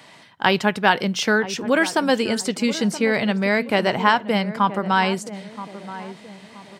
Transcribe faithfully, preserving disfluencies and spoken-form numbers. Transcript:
Uh, you talked about in church. What are some of the institutions here in America that have been compromised?